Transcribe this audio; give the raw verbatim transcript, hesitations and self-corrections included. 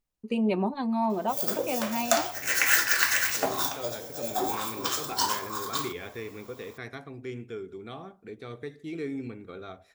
tin là món ăn ngon ở đó cũng rất là hay đó. Cho là cái phần mình có bạn bè là người bản địa thì mình có thể khai thác thông tin từ tụi nó để cho cái chuyến đi mình gọi là